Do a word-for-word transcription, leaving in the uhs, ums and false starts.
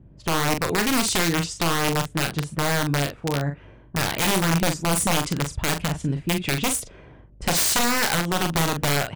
story, but we're going to share your story with not just them, but for uh, anyone who's listening to this podcast in the future, just to share a little bit about